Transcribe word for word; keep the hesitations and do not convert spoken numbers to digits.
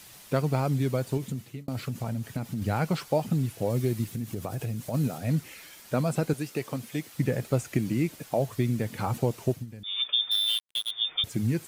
Darüber haben wir bei Zurück zum Thema schon vor einem knappen Jahr gesprochen. Die Folge, die findet ihr weiterhin online. Damals hatte sich der Konflikt wieder etwas gelegt, auch wegen der K F O R-Truppen. Denn stationiert